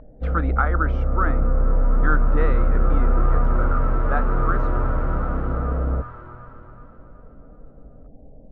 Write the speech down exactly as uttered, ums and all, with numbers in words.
For the Irish Spring, your day immediately gets better. That crisp